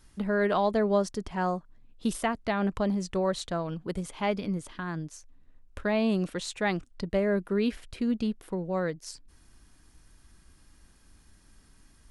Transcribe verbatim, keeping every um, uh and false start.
had heard all there was to tell, he sat down upon his doorstone with his head in his hands, praying for strength to bear a grief too deep for words.